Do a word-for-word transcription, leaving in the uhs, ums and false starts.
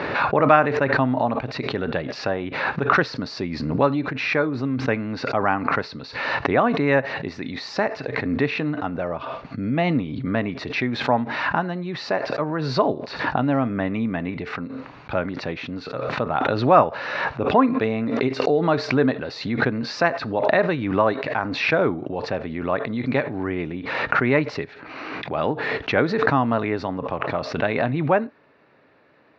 What about if they come on a particular date, say the Christmas season? Well, you could show them things around Christmas. The idea is that you set a condition, and there are many, many to choose from, and then you set a result, and there are many, many different permutations for that as well. The point being, it's almost limitless. You can set whatever you like and show whatever you like, and you can get really creative. Well, Joseph Carmeli is on the podcast today, and he went